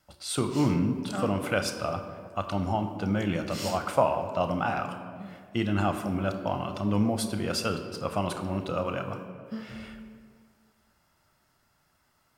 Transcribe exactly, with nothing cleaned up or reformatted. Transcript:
så ont för de flesta att de har inte möjlighet att vara kvar där de är i den här Formel ett-banan, utan de måste vi ge sig ut, för annars kommer de inte överleva.